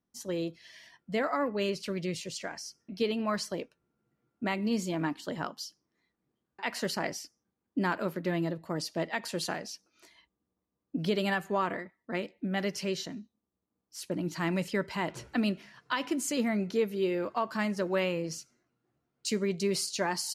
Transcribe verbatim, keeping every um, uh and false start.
There are ways to reduce your stress. Getting more sleep. Magnesium actually helps. Exercise. Not overdoing it, of course, but exercise. Getting enough water, right? Meditation. Spending time with your pet. I mean, I could sit here and give you all kinds of ways to reduce stress